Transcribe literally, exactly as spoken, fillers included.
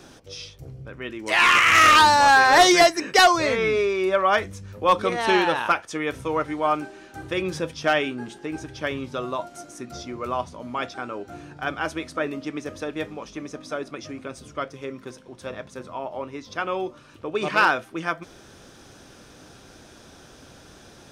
That really was. Yeah! Hey, how's it going? Hey, alright. Welcome yeah. to the Factory of Thor, everyone. Things have changed. Things have changed a lot since you were last on my channel. Um, as we explained in Jimmy's episode, if you haven't watched Jimmy's episodes, make sure you go and subscribe to him because alternate episodes are on his channel. But we Love have, it. we have...